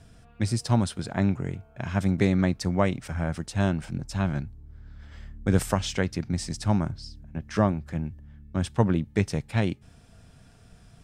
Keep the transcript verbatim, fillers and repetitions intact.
Missus Thomas was angry at having been made to wait for her return from the tavern. With a frustrated Missus Thomas and a drunk and most probably bitter Kate,